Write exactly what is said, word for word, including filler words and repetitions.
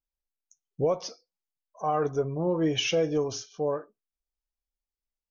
What are the movie schedules for